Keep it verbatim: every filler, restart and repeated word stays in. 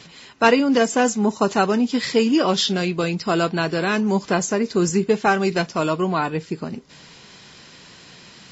برای اون دسته از مخاطبانی که خیلی آشنایی با این طالاب ندارن مختصری توضیح بفرمایید و طالاب رو معرفی کنید.